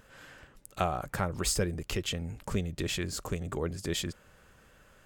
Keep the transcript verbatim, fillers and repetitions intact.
uh, kind of resetting the kitchen, cleaning dishes, cleaning Gordon's dishes.